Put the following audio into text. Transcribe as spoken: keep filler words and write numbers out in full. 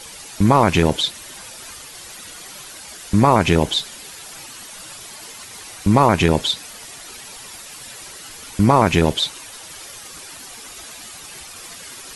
Modules. Modules. Modules. Modules.